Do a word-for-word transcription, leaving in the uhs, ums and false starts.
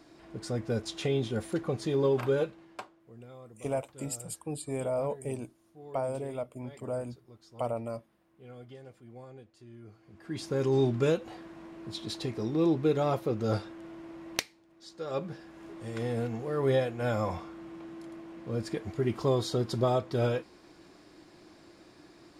Looks like that's changed our frequency a little bit. We're now at about, el artista es considerado el padre de la pintura del Paraná. You know, again, if we wanted to increase that a little bit, let's just take a little bit off of the stub. And where are we at now? Well, it's getting pretty close. So it's about uh,